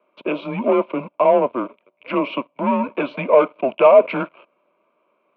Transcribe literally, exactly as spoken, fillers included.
as the orphan Oliver, Joseph Broun as the artful Dodger,